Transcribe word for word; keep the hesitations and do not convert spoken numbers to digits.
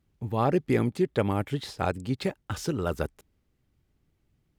وارٕ پیمٕتہِ ٹماٹرٕچ سادٕگی چھےٚ اصل لذت ۔